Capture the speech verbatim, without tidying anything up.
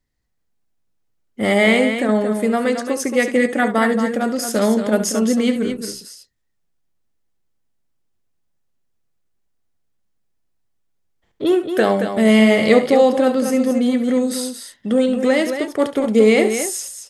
É, então, eu finalmente consegui aquele trabalho de tradução, tradução de livros. Então, é, eu estou traduzindo livros do inglês para o português